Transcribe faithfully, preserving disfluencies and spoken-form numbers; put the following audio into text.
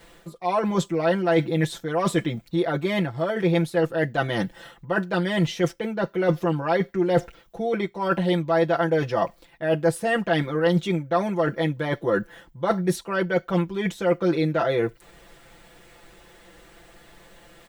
was almost lion-like in its ferocity. He again hurled himself at the man, but the man, shifting the club from right to left, coolly caught him by the underjaw, at the same time wrenching downward and backward. Buck described a complete circle in the air.